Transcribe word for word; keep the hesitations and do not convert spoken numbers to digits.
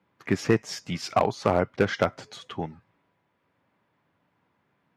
Gesetz, dies außerhalb der Stadt zu tun.